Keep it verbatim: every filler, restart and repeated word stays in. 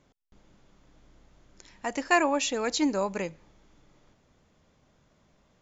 а ты хороший очень добрый